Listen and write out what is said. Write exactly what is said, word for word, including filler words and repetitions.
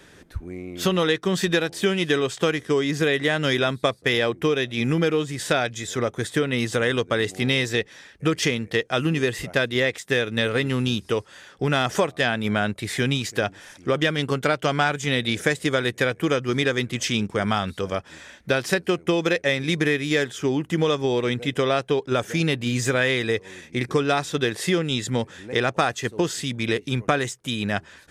Sono le considerazioni dello storico israeliano Ilan Pappé, autore di numerosi saggi sulla questione israelo-palestinese, docente all'Università di Exeter nel Regno Unito, una forte anima antisionista. Lo abbiamo incontrato a margine di Festival Letteratura duemilaventicinque a Mantova. Dal sette ottobre è in libreria il suo ultimo lavoro intitolato La fine di Israele, il collasso del sionismo e la pace possibile in Palestina,